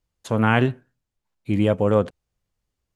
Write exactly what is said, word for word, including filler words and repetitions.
Personal, iría por otra.